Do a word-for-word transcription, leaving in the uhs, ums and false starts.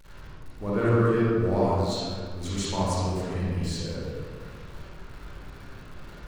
Whatever it was was responsible for him, he said.